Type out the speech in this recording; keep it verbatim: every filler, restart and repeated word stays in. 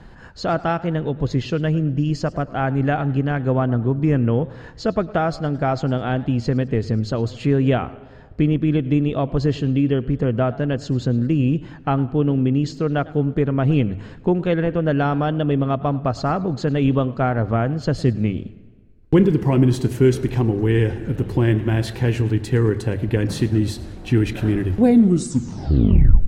Sa atake ng oposisyon na hindi sapat nila ang ginagawa ng gobyerno sa pagtaas ng kaso ng anti-Semitism sa Australia. Pinipilit din ni Opposition Leader Peter Dutton at Susan Lee ang punong ministro na kumpirmahin kung kailan ito nalaman na may mga pampasabog sa naiwang caravan sa Sydney. When did the Prime Minister first become aware of the planned mass casualty terror attack against Sydney's Jewish community? When was the